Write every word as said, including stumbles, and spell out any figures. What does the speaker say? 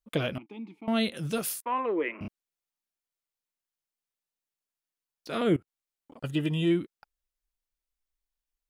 Calculate and identify the following. So, I've given you